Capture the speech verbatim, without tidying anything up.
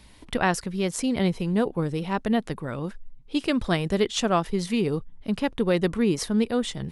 To ask if he had seen anything noteworthy happen at the grove, he complained that it shut off his view and kept away the breeze from the ocean.